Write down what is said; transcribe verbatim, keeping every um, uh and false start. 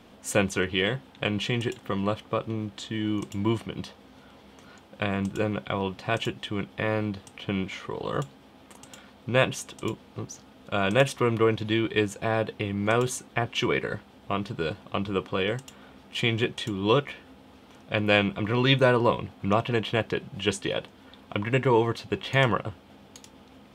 sensor here and change it from left button to movement. And then I will attach it to an and controller. Next, oh, oops. Uh, next what I'm going to do is add a mouse actuator onto the onto the player, change it to look, and then I'm going to leave that alone. I'm not going to connect it just yet. I'm going to go over to the camera